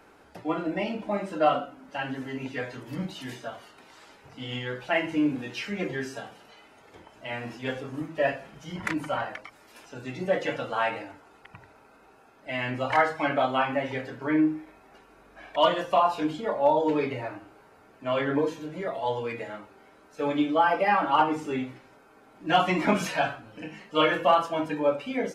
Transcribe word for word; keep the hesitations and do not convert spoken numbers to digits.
One of the main points about tandem breathing is you have to root yourself. So you're planting the tree of yourself, and you have to root that deep inside. So to do that, you have to lie down. And the hardest point about lying down is you have to bring all your thoughts from here all the way down, and all your emotions from here all the way down. So when you lie down, obviously, nothing comes out. So all your thoughts want to go up here.